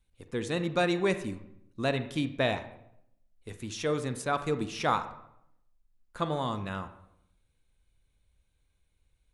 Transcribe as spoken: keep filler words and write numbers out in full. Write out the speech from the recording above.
If there's anybody with you, let him keep back. If he shows himself, he'll be shot. Come along now.